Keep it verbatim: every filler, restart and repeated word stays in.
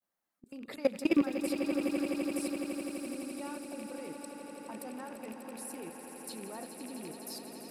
Fi'n credu mai syniad hyfryd, a dyna'r beth pwysig, diwerth i byd.